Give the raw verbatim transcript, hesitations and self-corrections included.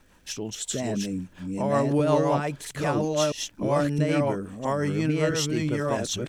standing, or a well-liked coach, or a neighbor, or a university professor.